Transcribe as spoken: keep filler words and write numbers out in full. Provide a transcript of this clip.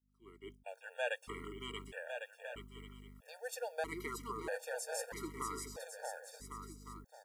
included under Medicare. Medicare. Medicare. The original Medicare program